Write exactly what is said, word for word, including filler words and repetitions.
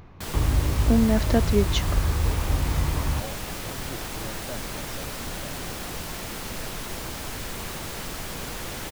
Умный автоответчик.